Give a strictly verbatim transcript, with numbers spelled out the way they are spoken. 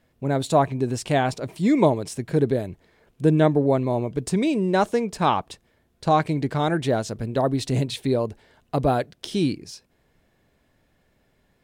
when I was talking to this cast, a few moments that could have been the number one moment. But to me, nothing topped talking to Connor Jessup and Darby Stanchfield about keys.